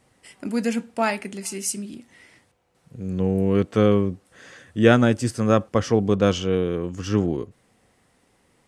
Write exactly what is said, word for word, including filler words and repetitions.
Будет даже пайка для всей семьи. Ну, это... Я на ай ти стендап пошел бы даже вживую.